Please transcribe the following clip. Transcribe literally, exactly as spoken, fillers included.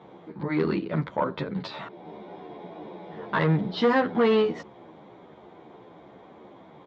really important. I'm gently